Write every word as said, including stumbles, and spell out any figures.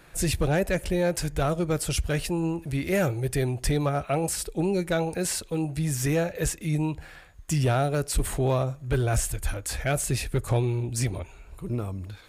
sich bereit erklärt, darüber zu sprechen, wie er mit dem Thema Angst umgegangen ist und wie sehr es ihn die Jahre zuvor belastet hat. Herzlich willkommen, Simon. Guten Abend.